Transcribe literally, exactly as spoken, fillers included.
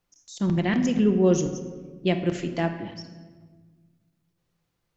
Són grans i globosos i aprofitables.